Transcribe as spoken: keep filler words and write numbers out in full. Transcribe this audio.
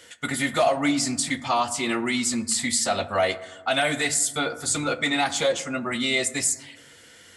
because we've got a reason to party and a reason to celebrate. I know this for, for some that have been in our church for a number of years, this